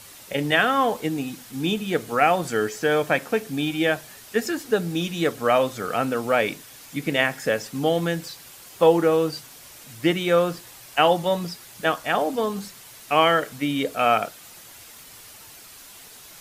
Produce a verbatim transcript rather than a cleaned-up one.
And now in the media browser, so if I click media, this is the media browser on the right. You can access moments, photos, videos, albums. Now albums are the uh,